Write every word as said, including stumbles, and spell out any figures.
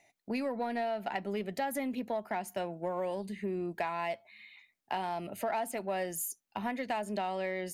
we were one of, I believe, a dozen people across the world who got, um, for us, it was one hundred thousand dollars